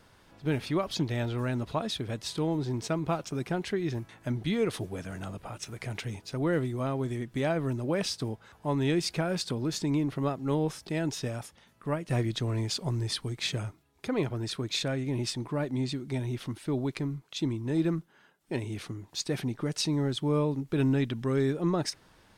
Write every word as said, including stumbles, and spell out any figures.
There's been a few ups and downs around the place. We've had storms in some parts of the country and, and beautiful weather in other parts of the country. So wherever you are, whether it be over in the west or on the east coast or listening in from up north, down south, great to have you joining us on this week's show. Coming up on this week's show, you're going to hear some great music. We're going to hear from Phil Wickham, Jimmy Needham. We're going to hear from Stephanie Gretzinger as well, a bit of Need to Breathe, amongst